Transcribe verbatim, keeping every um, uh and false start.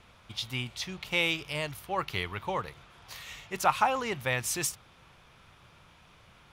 H D, two K, and four K recording. It's a highly advanced system